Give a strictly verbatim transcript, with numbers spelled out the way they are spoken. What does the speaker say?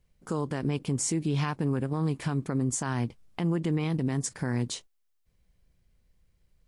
Gold that made kintsugi happen would have only come from inside, and would demand immense courage.